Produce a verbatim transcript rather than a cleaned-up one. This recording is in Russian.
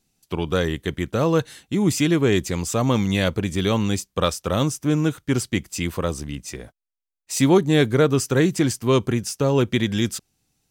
труда и капитала и усиливая тем самым неопределенность пространственных перспектив развития. Сегодня градостроительство предстало перед лицом